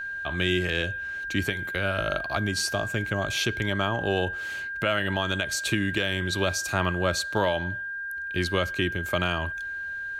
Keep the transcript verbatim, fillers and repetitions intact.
me here, do you think uh, I need to start thinking about shipping him out, or bearing in mind the next two games, West Ham and West Brom, he's worth keeping for now?